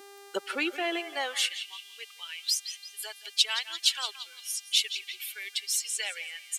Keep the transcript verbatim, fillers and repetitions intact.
The prevailing notion among midwives is that vaginal childbirths should be preferred to cesareans,